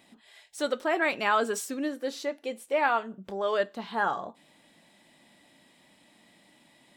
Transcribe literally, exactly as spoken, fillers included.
So the plan right now is as soon as the ship gets down, blow it to hell.